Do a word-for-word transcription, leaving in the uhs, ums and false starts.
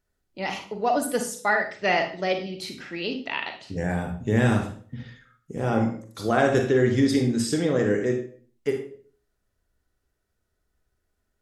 Yeah. What was the spark that led you to create that? Yeah. Yeah. Yeah. I'm glad that they're using the simulator. It, it,